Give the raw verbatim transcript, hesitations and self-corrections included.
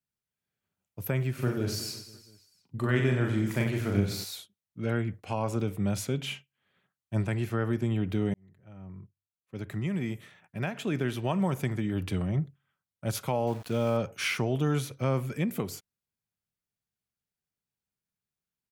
Well, thank you for this great interview. Thank you for this very positive message. And thank you for everything you're doing um, for the community. And actually, there's one more thing that you're doing. It's called uh, Shoulders of InfoSec.